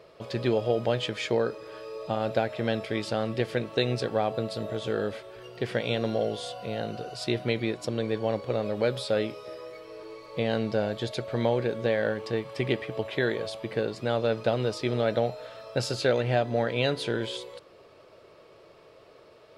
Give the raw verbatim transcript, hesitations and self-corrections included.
to do a whole bunch of short uh, documentaries on different things at Robinson Preserve, different animals, and see if maybe it's something they'd want to put on their website, and uh, just to promote it there to, to get people curious. Because now that I've done this, even though I don't necessarily have more answers